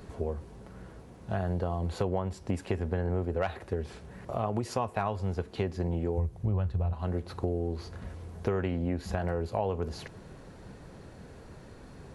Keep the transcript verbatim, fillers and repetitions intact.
for. And um, so once these kids have been in the movie, they're actors. Uh, we saw thousands of kids in New York. We went to about one hundred schools, thirty youth centers all over the street.